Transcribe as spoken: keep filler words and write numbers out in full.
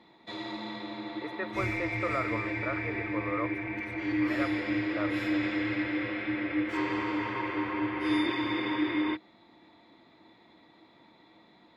Este fue el sexto largometraje de Jodorowsky, su primera película vista.